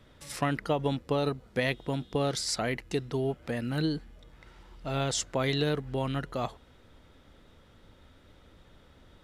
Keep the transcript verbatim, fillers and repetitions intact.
front का bumper, back bumper, side के दो पैनल, स्पॉइलर, बोनट का